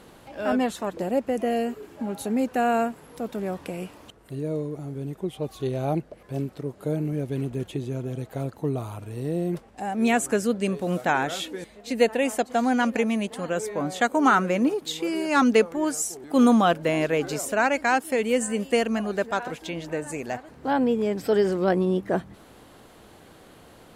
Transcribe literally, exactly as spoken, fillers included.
A mers foarte repede, mulțumită, totul e ok. Eu am venit cu soția pentru că nu i-a venit decizia de recalculare. Mi-a scăzut din punctaj și de trei săptămâni n-am primit niciun răspuns. Și acum am venit și am depus cu număr de înregistrare, că altfel ies din termenul de patruzeci și cinci de zile. La mine nu s-a rezolvat nimica.